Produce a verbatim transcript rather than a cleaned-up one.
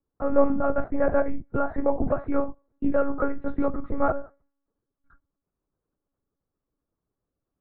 El nom del destinatari, la seva ocupació i la localització aproximada.